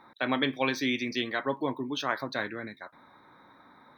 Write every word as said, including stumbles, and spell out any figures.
แต่มันเป็น policy จริงๆครับรบกวนคุณผู้ชายเข้าใจด้วยนะครับ